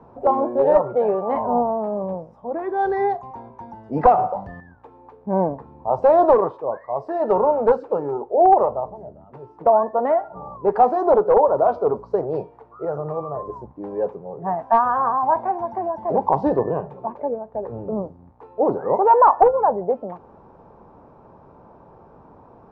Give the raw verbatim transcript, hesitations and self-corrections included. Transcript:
損するっていうね、うん、それがねいかんと、うん、稼いどる人は稼いどるんですというオーラ出さなきゃダメですよ。ドンとね、うん、で稼いどるってオーラ出しとるくせにいやそんなことないですっていうやつも、はい、ああ分かる分かる分かる。僕稼いどるやん。分かる分かる。うん。おるじゃろ。それはまあオーラで出てます。